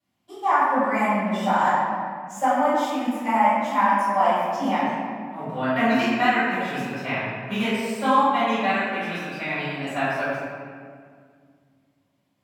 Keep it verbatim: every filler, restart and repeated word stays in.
Week after Brandon was shot, someone shoots at Chad's wife, Tammy. Oh boy, and we get better pictures of Tammy. We get so many better pictures of Tammy in this episode.